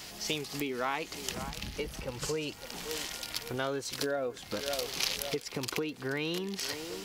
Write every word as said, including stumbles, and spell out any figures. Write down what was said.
seems to be right. It's complete. I know this is gross, but it's complete greens.